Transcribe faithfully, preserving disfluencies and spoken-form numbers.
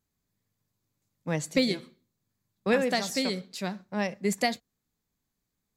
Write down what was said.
Ouais, c'était payé. Dur. Ouais, un ouais, stage payé, sûr. Tu vois. Ouais. Des stages